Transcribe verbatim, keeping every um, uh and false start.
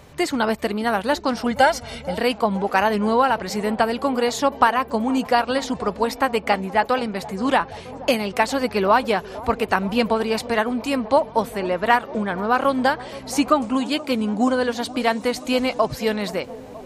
Una vez terminadas las consultas, el rey convocará de nuevo a la presidenta del Congreso para comunicarle su propuesta de candidato a la investidura, en el caso de que lo haya, porque también podría esperar un tiempo o celebrar una nueva ronda si concluye que ninguno de los aspirantes tiene opciones de.